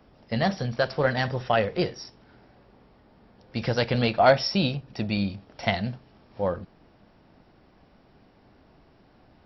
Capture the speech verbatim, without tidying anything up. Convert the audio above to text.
In essence, that's what an amplifier is. Because I can make R C to be ten, or